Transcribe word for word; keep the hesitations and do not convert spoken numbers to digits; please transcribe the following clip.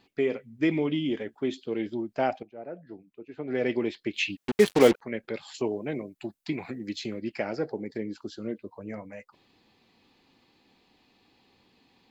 per demolire questo risultato già raggiunto ci sono delle regole specifiche. Solo alcune persone, non tutti, non il vicino di casa, può mettere in discussione il tuo cognome. Ecco.